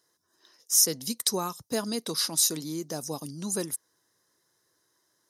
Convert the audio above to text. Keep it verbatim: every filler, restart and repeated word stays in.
Cette victoire permet au chancelier d'avoir une nouvelle